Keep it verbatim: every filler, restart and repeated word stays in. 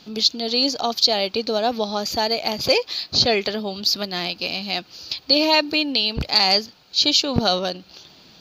Missionaries of charity द्वारा बहुत सारे ऐसे शेल्टर होम्स बनाए गए हैं। They have been named as शिशु भवन।